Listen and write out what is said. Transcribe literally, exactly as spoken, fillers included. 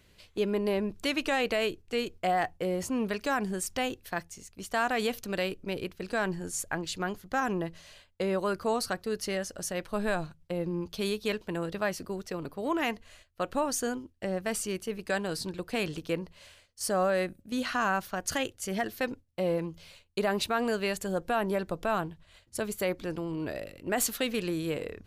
Jamen, øh, det vi gør i dag, det er øh, sådan en velgørenhedsdag faktisk. Vi starter i eftermiddag med et velgørenhedsarrangement for børnene. Øh, Røde Kors rakte ud til os og sagde, prøv at høre, øh, kan I ikke hjælpe med noget? Det var I så gode til under coronaen for et par år siden. Øh, hvad siger I til, at vi gør noget sådan lokalt igen? Så øh, vi har fra tre til halv fem øh, et arrangement nede ved os, der hedder Børn hjælper børn. Så har vi stablet nogle, øh, en masse frivillige øh,